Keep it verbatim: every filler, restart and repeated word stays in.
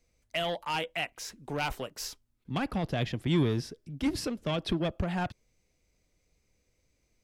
L I X, Graflix. My call to action for you is give some thought to what perhaps